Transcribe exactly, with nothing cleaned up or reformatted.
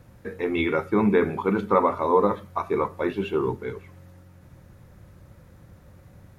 Emigración de mujeres trabajadoras hacia los países europeos.